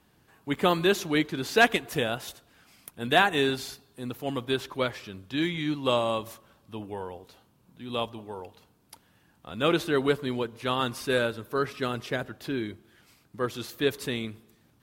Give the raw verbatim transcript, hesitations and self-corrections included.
We come this week to the second test, and that is in the form of this question: do you love the world? Do you love the world? Uh, notice there with me what John says in First John chapter two, verses fifteen